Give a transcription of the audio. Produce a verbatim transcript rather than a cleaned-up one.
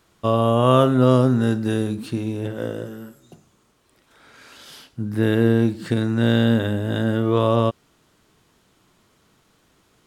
Alan देखी है देखने वाले